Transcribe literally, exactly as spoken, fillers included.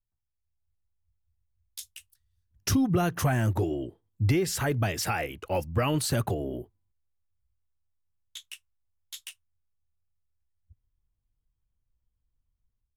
Two black triangle dey side by side of brown circle.